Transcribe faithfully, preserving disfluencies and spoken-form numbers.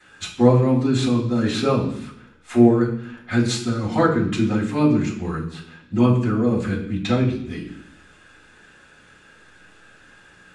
brought all this on thyself, for hadst thou hearkened to thy father's words, naught thereof had betided thee.